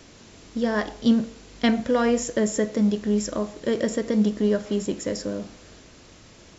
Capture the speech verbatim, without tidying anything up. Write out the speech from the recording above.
ya im~ employs a certain degrees of a a certain degree of physics as well